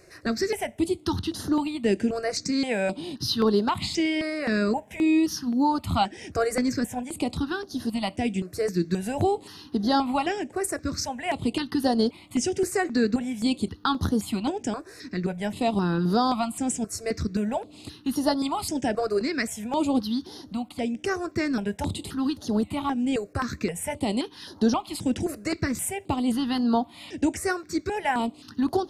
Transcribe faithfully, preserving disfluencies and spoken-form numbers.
Alors, vous savez, cette petite tortue de Floride que l'on achetait euh, sur les marchés, euh, aux puces ou autres, dans les années soixante-dix quatre-vingts, qui faisait la taille d'une pièce de deux euros, eh bien, voilà à quoi ça peut ressembler après quelques années. C'est surtout celle de, d'Olivier qui est impressionnante, hein. Elle doit bien faire euh, vingt à vingt-cinq centimètres de long, et ces animaux sont abandonnés massivement aujourd'hui. Donc, il y a une quarantaine hein, de tortues de Floride qui ont été ramenées au parc cette année, de gens qui se retrouvent dépassés par les événements. Donc, c'est un petit peu la, le contexte